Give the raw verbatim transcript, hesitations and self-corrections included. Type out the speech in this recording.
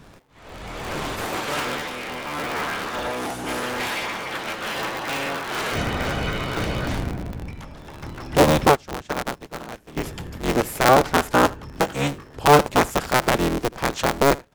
به ساعت هستم و این پادکست خبری میده پنجشنبه